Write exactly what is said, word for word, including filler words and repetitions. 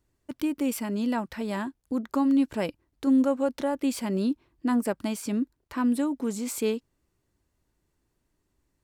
सरस्वती दैसानि लावथाइया उद्गमनिफ्राय तुंगभद्रा दैसानि नांजाबनायसिम थामजौ गुजिसे।